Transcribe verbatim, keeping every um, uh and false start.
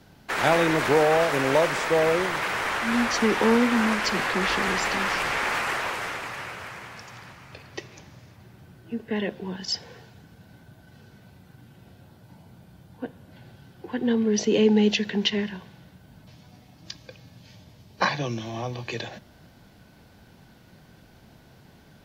Ali MacGraw in Love Story. It makes me old and I'll take grocery stuff. You bet it was. What what number is the A major concerto? I don't know. I'll look it up.